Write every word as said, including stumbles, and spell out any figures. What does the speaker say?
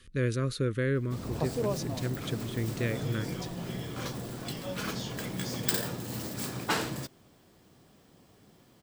There is also a very remarkable difference in temperature between day and night.